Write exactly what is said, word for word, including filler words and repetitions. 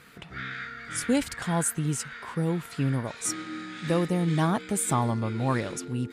Swift calls these crow funerals, though they're not the solemn memorials we